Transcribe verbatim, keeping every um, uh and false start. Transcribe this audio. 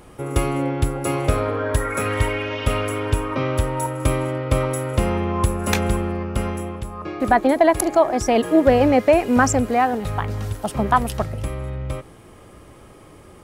El patinete eléctrico es el V M P más empleado en España. Os contamos por qué.